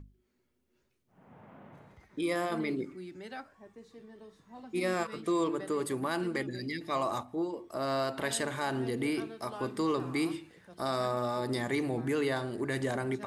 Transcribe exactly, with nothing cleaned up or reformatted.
Iya, Ini, mini. goedemiddag. Het is inmiddels half Iya, negen geweest. betul, Ik ben betul. even Cuman opgenomen. bedanya kalau aku eh, treasure En hunt. we Jadi zijn aan het aku tuh lebih luisteren. Ik had eh, waarschijnlijk nyari mobil yang udah jarang We zijn